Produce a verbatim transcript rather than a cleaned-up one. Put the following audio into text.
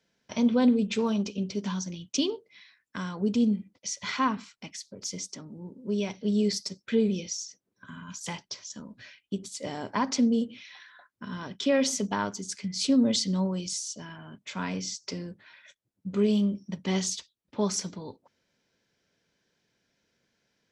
And when we joined in two thousand eighteen, uh, we didn't have expert system. We, uh, we used the previous uh, set. So it's uh, Atomy uh, cares about its consumers and always uh, tries to bring the best possible